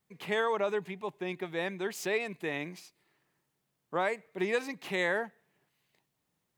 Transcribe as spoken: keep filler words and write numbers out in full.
care what other people think of him. They're saying things, right? But he doesn't care.